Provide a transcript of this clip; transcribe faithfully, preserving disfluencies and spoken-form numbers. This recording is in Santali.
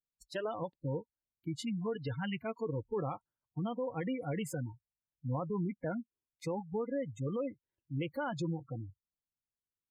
ᱪᱟᱞᱟᱜ ᱚᱠᱛᱚ ᱠᱤᱪᱷᱩ ᱦᱚᱲ ᱡᱟᱦᱟᱸ ᱞᱮᱠᱟ ᱠᱚ ᱨᱚᱯᱚᱲᱟ ᱚᱱᱟ ᱫᱚ ᱟᱹᱰᱤ ᱟᱹᱲᱤᱥᱟᱱᱟ। ᱱᱚᱣᱟ ᱫᱚ ᱢᱤᱫᱴᱟᱝ ᱪᱚᱠᱵᱳर्ड ᱨᱮ ᱡᱚᱞᱚᱭ ᱞᱮᱠᱟ ᱟᱸᱡᱚᱢᱚᱜ ᱠᱟᱱᱟ।